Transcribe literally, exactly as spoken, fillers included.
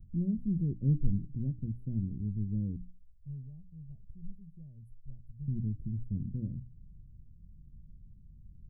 The entrance gate opened directly from River Road, and a walk of about two hundred yards brought the visitor to the front door.